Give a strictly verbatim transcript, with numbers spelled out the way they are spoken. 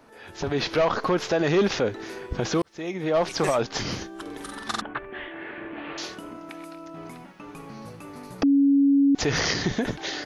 So, ich brauche kurz deine Hilfe. Versuch sie irgendwie aufzuhalten.